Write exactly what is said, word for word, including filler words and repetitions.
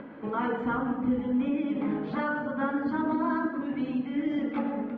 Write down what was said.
Айтсам тіліме жақсыдан жаман көбейді.